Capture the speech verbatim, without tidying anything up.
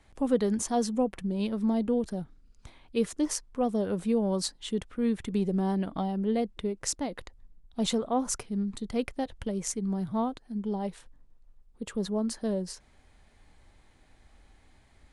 Providence has robbed me of my daughter. If this brother of yours should prove to be the man I am led to expect, I shall ask him to take that place in my heart and life which was once hers."